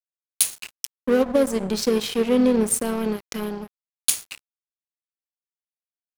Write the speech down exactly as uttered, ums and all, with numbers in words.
Robo zidisha ishirini ni sawa na tano.